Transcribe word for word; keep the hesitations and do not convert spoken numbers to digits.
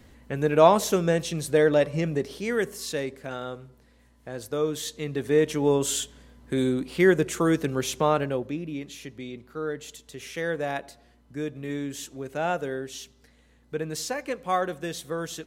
And then it also mentions there, let him that heareth say, come, as those individuals who hear the truth and respond in obedience should be encouraged to share that good news with others. But in the second part of this verse, it